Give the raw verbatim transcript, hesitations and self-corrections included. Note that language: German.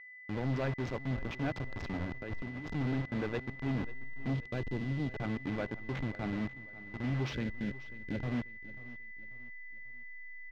Warum sage ich das auch nicht so schmerzhaftes Moment? Weil ich so in diesem Moment, wenn der Welt bin, nicht weiter lieben kann, mit ihm weiter kuscheln kann, ihm Liebe schenken,